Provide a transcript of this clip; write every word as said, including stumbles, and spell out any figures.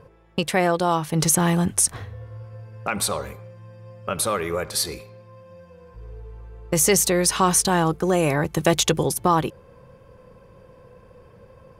He trailed off into silence. I'm sorry. I'm sorry you had to see. The sister's hostile glare at the vegetable's body